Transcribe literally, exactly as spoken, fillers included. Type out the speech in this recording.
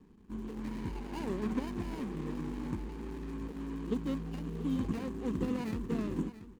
Mit dem Anspiel auf Osterlohn.